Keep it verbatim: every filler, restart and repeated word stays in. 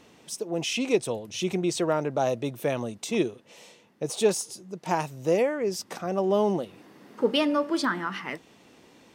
when she gets old, she can be surrounded by a big family too. It's just the path there is kind of lonely. 普遍都不想要孩子。